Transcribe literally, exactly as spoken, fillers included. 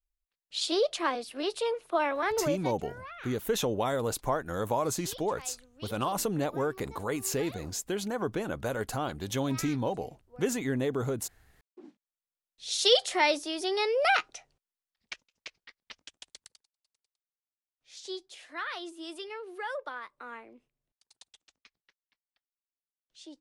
She tries reaching for one with T-Mobile, the official wireless partner of Odyssey Sports. With an awesome network and great savings, there's never been a better time to join T-Mobile. Visit your neighborhood's... She tries using a net. She tries using a robot arm. She